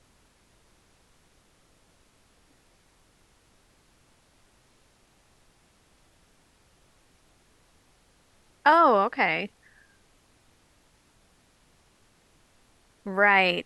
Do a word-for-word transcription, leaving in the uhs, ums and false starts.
Oh, okay. Right.